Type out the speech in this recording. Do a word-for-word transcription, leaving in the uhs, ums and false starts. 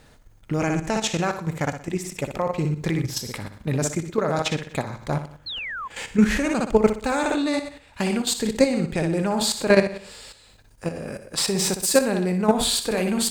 L'oralità ce l'ha come caratteristica propria intrinseca, nella scrittura va cercata. Riusciremo a portarle ai nostri tempi, alle nostre eh, sensazioni, alle nostre, ai nostri